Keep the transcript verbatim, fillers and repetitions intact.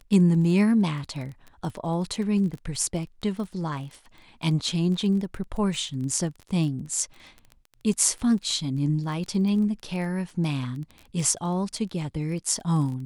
In the mere matter of altering the perspective of life and changing the proportions of things, its function in lightening the care of man is altogether its own.